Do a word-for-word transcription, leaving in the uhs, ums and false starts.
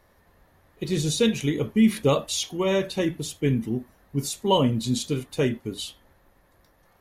It is essentially a beefed-up square taper spindle with splines instead of tapers.